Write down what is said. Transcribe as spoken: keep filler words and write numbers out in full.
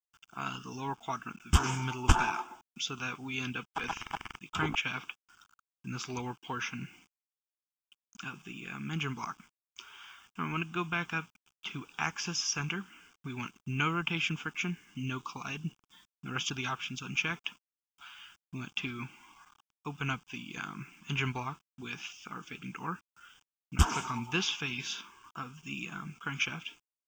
uh, the lower quadrant, the very middle of that, so that we end up with the crankshaft in this lower portion of the um, engine block. Now I want to go back up to axis center. We want no rotation friction, no collide, the rest of the options unchecked. We want to open up the um, engine block with our fading door. I'm going to click on this face of the um, crankshaft,